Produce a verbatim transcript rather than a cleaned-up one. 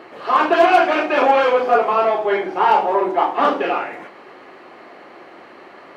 खात्मा करते हुए मुसलमानों को इंसाफ और उनका हक दिलाएंगे।